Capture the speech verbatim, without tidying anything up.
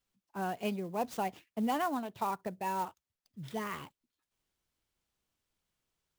uh, and your website. And then I want to talk about that.